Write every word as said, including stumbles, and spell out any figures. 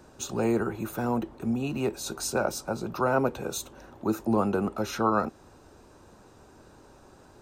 Later, he found immediate success as a dramatist with London Assurance.